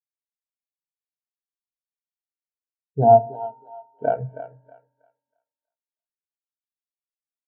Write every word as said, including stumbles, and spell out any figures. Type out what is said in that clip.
Claro, claro, claro, claro.